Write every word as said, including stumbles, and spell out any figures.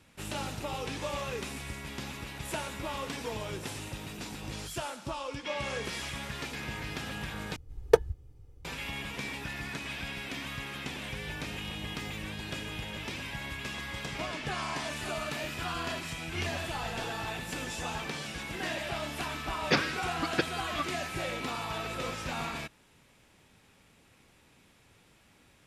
Sankt Pauli Boys, Sankt Pauli Boys, Sankt Pauli Boys. Und da ist so nicht falsch, ihr seid allein zu schwach. Mit uns Sankt Pauli Boys seid ihr zehnmal so stark.